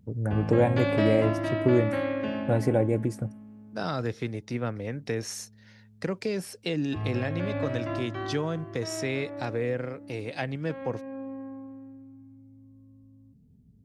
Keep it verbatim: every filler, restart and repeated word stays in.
Naruto grande que ya es Shippuden. No sé si lo hayas visto. No, definitivamente es. Creo que es el, el anime con el que yo empecé a ver eh, anime por